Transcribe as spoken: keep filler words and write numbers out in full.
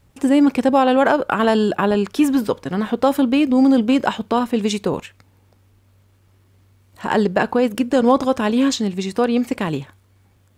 زي ما كتبوا على الورقه على على الكيس بالظبط، ان انا احطها في البيض ومن البيض احطها في الفيجيتار. هقلب بقى كويس جدا واضغط عليها عشان الفيجيتار يمسك عليها.